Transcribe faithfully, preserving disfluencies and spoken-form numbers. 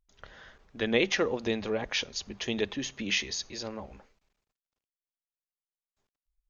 The nature of the interactions between the two species is unknown.